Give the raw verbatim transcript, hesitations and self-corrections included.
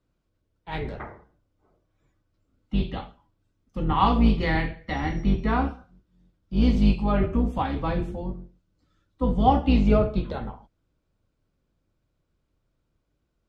angle theta. So now we get tan theta is equal to five by four. So what is your theta now?